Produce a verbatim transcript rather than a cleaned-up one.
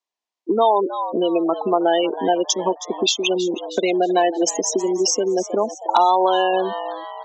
No, neviem, ako má naj, najväčšiu hĺbku, píšu, že priemerná je dvestosedemdesiat metrov, ale